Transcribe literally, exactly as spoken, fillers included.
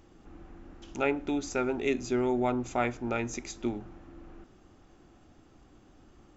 nine two seven eight zero one five nine six two.